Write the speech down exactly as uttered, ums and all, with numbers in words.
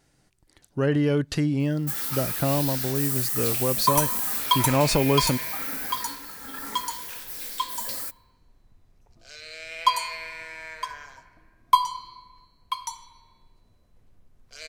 radio t n dot com, I believe, is the website. You can also listen.